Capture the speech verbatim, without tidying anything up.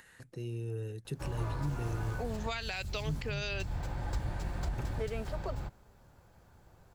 C'était euh, toute la ville. Euh... Voilà, donc... Euh...